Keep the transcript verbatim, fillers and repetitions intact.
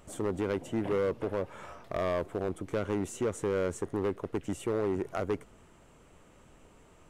Sur notre directive pour, pour en tout cas réussir cette nouvelle compétition et avec